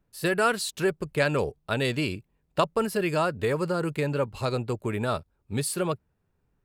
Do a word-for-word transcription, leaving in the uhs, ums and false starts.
Cedar strip canoe అనేది తప్పనిసరిగా దేవదారు కేంద్ర భాగంతో కూడిన మిశ్రమ.